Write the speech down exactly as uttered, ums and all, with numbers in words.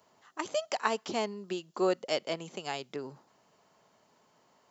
I think I can be good at anything I do.